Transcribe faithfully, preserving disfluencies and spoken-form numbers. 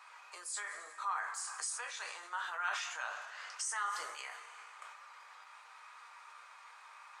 in certain parts, especially in Maharashtra, South India.